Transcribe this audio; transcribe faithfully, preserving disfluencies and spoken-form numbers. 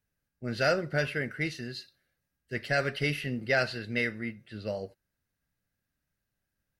When xylem pressure increases, the cavitation gases may redissolve.